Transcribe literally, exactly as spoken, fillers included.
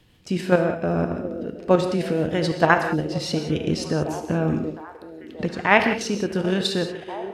positieve, uh, het positieve resultaat van deze serie is dat, um, dat je eigenlijk ziet dat de Russen